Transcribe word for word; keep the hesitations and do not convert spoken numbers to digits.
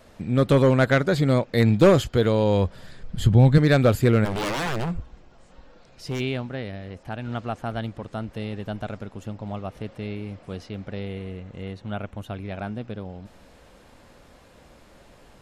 no toda una carta, sino en dos, pero supongo que mirando al cielo en el día, ¿no? Sí, hombre, estar en una plaza tan importante, de tanta repercusión como Albacete, pues siempre es una responsabilidad grande, pero